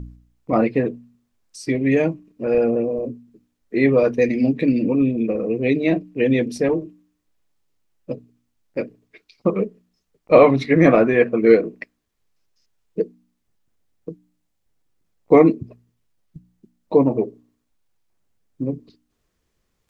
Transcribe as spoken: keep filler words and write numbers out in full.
بعد كده اثيوبيا. آه ايه بقى تاني؟ ممكن نقول غينيا، غينيا بيساو. اه مش غينيا العادية، خلي بالك. كون كونغو.